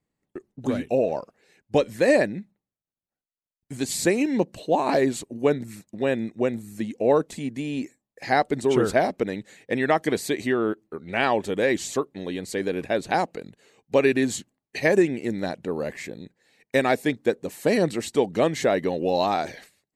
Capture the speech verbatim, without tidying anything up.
We right. are. But then the same applies when when when the R T D happens or sure. is happening, and you're not going to sit here now today certainly and say that it has happened, but it is heading in that direction. And I think that the fans are still gun-shy going, well, I